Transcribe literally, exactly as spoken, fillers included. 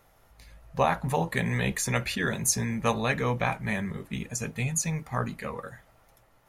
Black Vulcan makes an appearance in the "Lego Batman Movie" as a dancing partygoer.